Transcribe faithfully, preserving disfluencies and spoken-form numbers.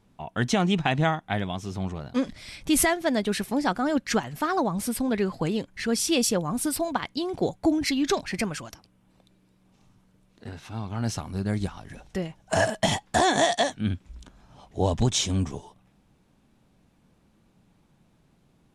而降低排片，哎，这王思聪说的。嗯，第三份呢，就是冯小刚又转发了王思聪的这个回应，说谢谢王思聪把因果公之于众，是这么说的。呃，冯小刚那嗓子有点哑着。对。嗯，我不清楚。